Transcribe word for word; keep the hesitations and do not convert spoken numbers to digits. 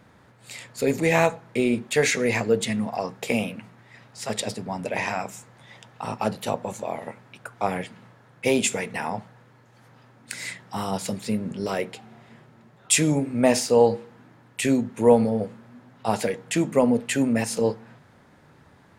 So if we have a tertiary halogenyl alkane, such as the one that I have uh, at the top of our, our page right now, uh, something like two methyl, two bromo, uh, sorry, two bromo, two methyl